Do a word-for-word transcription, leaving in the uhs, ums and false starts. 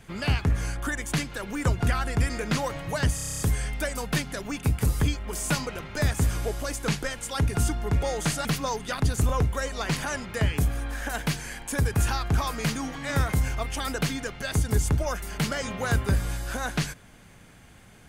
map. Critics think that we don't got it in the Northwest. They don't think that we can compete with some of the best. We'll place them bets like in Super Bowl Sunflow. Y'all just low grade like Hyundai. To the top, call me new era. I'm trying to be the best in the sport, Mayweather.